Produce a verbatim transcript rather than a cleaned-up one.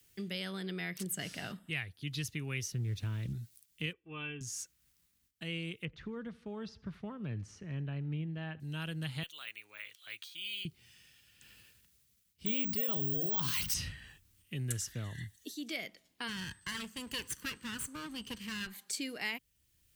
Bale and American Psycho. Yeah, you'd just be wasting your time. It was a, a tour de force performance, and I mean that not in the headlining way. Like, he he did a lot in this film. He did. Uh, I think it's quite possible we could have two acts